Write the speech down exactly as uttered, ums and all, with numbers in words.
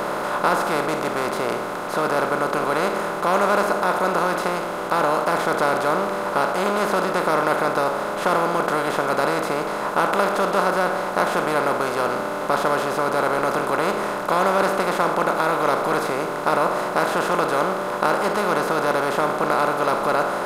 আজকে বৃদ্ধি পেয়েছে। সৌদি আরবে নতুন করে করোনা ভাইরাস আক্রান্ত হয়েছে আরও একশো চার জন। আর এই নিয়ে সৌদিতে করোনা আক্রান্ত সর্বমোট রোগীর সংখ্যা দাঁড়িয়েছে আট লাখ চোদ্দ হাজার একশো বিরানব্বই জন। পাশাপাশি সৌদি আরবে নতুন করে করোনা ভাইরাস থেকে সম্পূর্ণ আরোগ্য লাভ করেছে আরও একশো ষোলো জন। আর এতে করে সৌদি আরবে সম্পূর্ণ আরোগ্য লাভ করা